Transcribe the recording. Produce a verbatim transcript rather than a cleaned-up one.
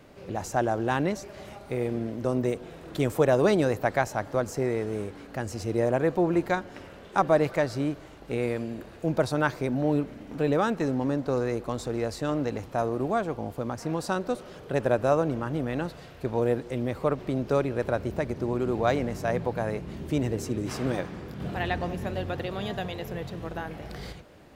La Sala Blanes, eh, donde quien fuera dueño de esta casa, actual sede de Cancillería de la República, aparezca allí eh, un personaje muy relevante de un momento de consolidación del Estado uruguayo, como fue Máximo Santos, retratado ni más ni menos que por el, el mejor pintor y retratista que tuvo el Uruguay en esa época de fines del siglo diecinueve. Para la Comisión del Patrimonio también es un hecho importante.